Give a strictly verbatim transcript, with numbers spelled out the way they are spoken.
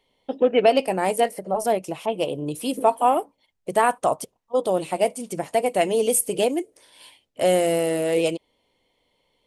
خدي بالك، انا عايزه الفت نظرك لحاجه، ان في فقره بتاعه تقطيع الفوطه والحاجات دي انت محتاجه تعملي ليست جامد. آه يعني